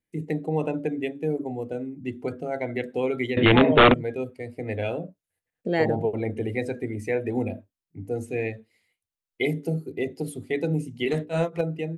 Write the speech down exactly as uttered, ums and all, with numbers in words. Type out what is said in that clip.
Sí estén como tan pendientes o como tan dispuestos a cambiar todo lo que ya tienen, todos los métodos que han generado, como Claro. por la inteligencia artificial de una. Entonces, estos estos sujetos ni siquiera estaban planteando